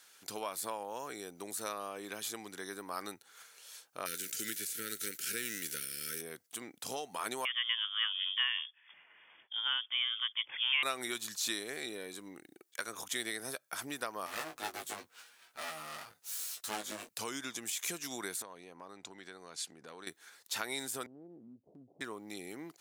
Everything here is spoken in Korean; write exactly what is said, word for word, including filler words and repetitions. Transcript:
더워서 예, 농사일 하시는 분들에게 좀 많은 아, 좀 도움이 됐으면 하는 그런 바람입니다. 예, 좀 더 많이 와. 랑 이어질지 예, 좀 약간 걱정이 되긴 하, 합니다만 그래도 좀 아, 더, 좀 더위를 좀 식혀주고 그래서 예, 많은 도움이 되는 것 같습니다. 우리 장인선 일오님